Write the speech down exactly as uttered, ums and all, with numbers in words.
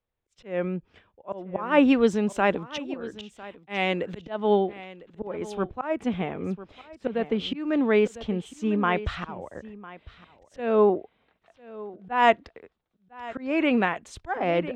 him uh, why he was inside of George, and the devil voice replied to him, so that the human race can see my power. So that creating that spread